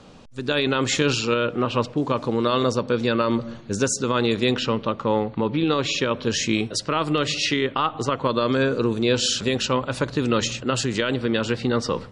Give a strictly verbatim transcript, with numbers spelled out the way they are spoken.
Wydaje nam się, że nasza spółka komunalna zapewnia nam zdecydowanie większą taką mobilność, a też i sprawność, a zakładamy również większą efektywność naszych działań w wymiarze finansowym.